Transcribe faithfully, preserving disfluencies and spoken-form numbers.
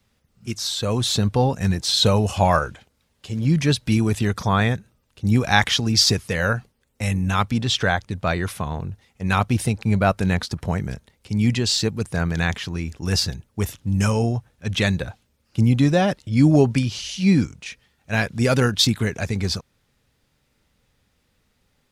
It's so simple and it's so hard. Can you just be with your client? Can you actually sit there and not be distracted by your phone and not be thinking about the next appointment? Can you just sit with them and actually listen with no agenda? Can you do that? You will be huge. And I, the other secret, I think, is